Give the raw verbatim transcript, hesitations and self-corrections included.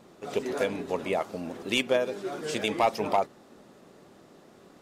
Că putem vorbi acum liber și din patru în patru.